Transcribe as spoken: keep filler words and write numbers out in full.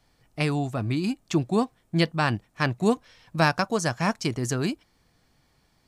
e u và Mỹ, Trung Quốc, Nhật Bản, Hàn Quốc và các quốc gia khác trên thế giới